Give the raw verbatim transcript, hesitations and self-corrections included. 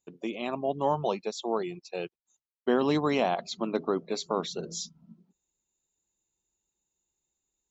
The animal, normally disoriented, barely reacts when the group disperses.